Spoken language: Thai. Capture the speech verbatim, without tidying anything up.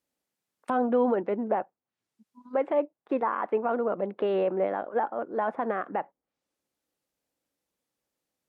ฟังดูเหมือนเป็นแบบ ไม่ใช่กีฬาจริง ฟังดูแบบเป็นเกมเลย แล้ว แล้ว แล้วชนะแบบ